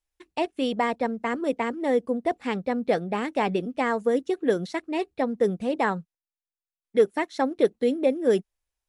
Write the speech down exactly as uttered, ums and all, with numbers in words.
ép vê ba tám tám nơi cung cấp hàng trăm trận đá gà đỉnh cao với chất lượng sắc nét trong từng thế đòn. Được phát sóng trực tuyến đến người